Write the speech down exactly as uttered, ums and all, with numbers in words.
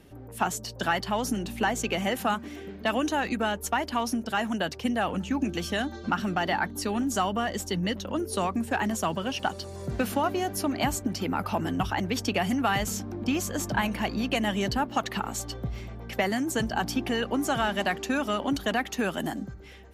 Fast dreitausend fleißige Helfer, darunter über zweitausenddreihundert Kinder und Jugendliche, machen bei der Aktion Sauber ist im Mit und sorgen für eine saubere Stadt. Bevor wir zum ersten Thema kommen, noch ein wichtiger Hinweis. Dies ist ein K I-generierter Podcast. Quellen sind Artikel unserer Redakteure und Redakteurinnen.